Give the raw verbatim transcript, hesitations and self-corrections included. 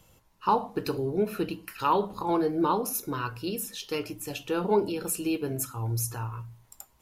Hauptbedrohung für die graubraunen Mausmakis stellt die Zerstörung ihres Lebensraums dar.